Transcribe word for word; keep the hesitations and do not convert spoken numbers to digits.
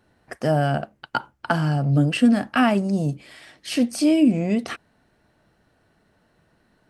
的啊啊萌生的爱意是基于他